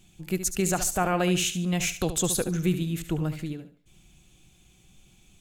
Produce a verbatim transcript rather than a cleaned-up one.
logicky zastaralejší než to, co se už vyvíjí v tuhle chvíli.